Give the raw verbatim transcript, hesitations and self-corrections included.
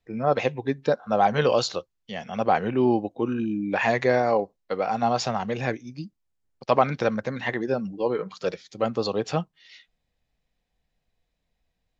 لان انا بحبه جدا، انا بعمله اصلا، يعني انا بعمله بكل حاجه، وببقى انا مثلا عاملها بايدي. وطبعا انت لما تعمل حاجه بايدك الموضوع بيبقى مختلف، تبقى انت ظابطها.